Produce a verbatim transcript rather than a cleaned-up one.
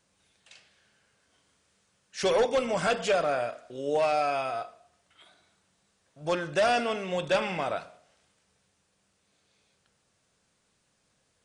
شعوب مهجرة وبلدان مدمرة